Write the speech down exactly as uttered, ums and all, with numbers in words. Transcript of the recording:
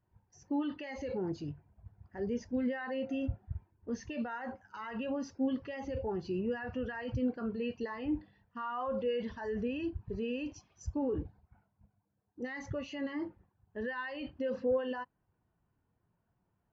School कैसे पहुंची, हल्दी स्कूल जा रही थी, उसके बाद आगे वो स्कूल कैसे पहुंची, you have to right in complete line how did हल्दी रीच स्कूल। नेक्स्ट क्वेश्चन है राइट द फोर लाइन